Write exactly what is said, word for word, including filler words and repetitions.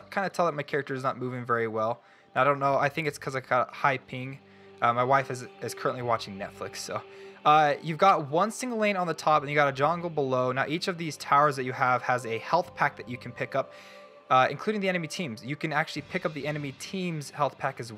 kind of tell that my character is not moving very well. Now, I don't know. I think it's because I got high ping. Uh, my wife is, is currently watching Netflix. So uh, you've got one single lane on the top and you got a jungle below. Now, each of these towers that you have has a health pack that you can pick up, uh, including the enemy teams. You can actually pick up the enemy team's health pack as